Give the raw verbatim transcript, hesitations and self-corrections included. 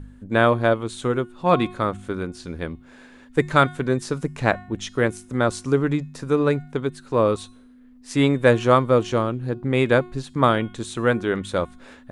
now have a sort of haughty confidence in him, the confidence of the cat which grants the mouse liberty to the length of its claws. Seeing that Jean Valjean had made up his mind to surrender himself,